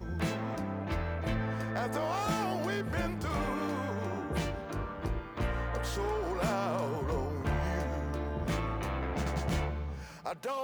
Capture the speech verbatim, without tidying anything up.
After all we've been through, I'm sold out on you. I don't